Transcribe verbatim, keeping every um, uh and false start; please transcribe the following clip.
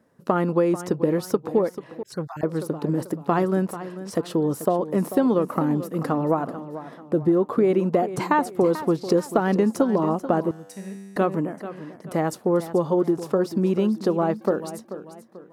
find ways to better support survivors of domestic violence, sexual assault, and similar crimes in Colorado. The bill creating that task force was just signed into law by the governor. The task force will hold its first meeting July first.